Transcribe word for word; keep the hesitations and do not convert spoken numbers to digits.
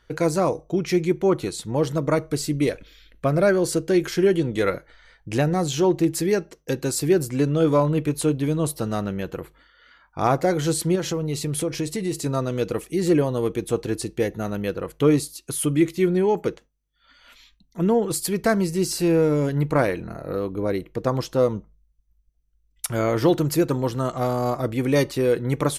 Доказал, куча гипотез, можно брать по себе. Понравился тейк Шрёдингера. Для нас желтый цвет – это свет с длиной волны пятьсот девяносто нанометров, а также смешивание семьсот шестьдесят нанометров и зеленого пятьсот тридцать пять нанометров. То есть субъективный опыт. Ну, с цветами здесь неправильно говорить, потому что желтым цветом можно объявлять не про